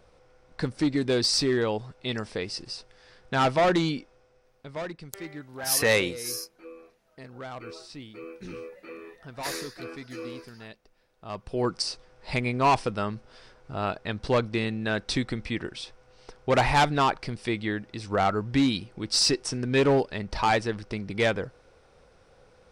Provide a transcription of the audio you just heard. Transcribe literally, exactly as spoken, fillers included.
configure those serial interfaces. Now I've already I've already configured router Seis. A and router C. I've also configured the Ethernet uh, ports hanging off of them uh, and plugged in uh, two computers. What I have not configured is router B, which sits in the middle and ties everything together.